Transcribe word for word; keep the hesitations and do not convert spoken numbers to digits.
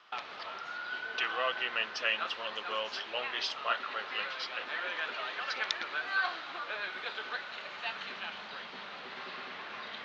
Duragi maintains one of the world's longest microwave links.